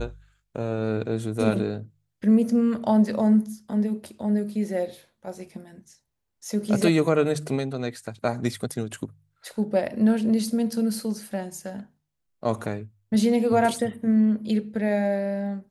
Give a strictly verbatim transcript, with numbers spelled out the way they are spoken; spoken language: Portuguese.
a ajudar Sim, a... permite-me onde, onde, onde eu, qui- onde eu quiser, basicamente. Se eu Ah, tu quiser. e agora neste momento onde é que estás? Ah, diz, continua, desculpa. Desculpa, nós, neste momento estou no sul de França. Ok, Imagina que agora interessante. apetece-me ir para,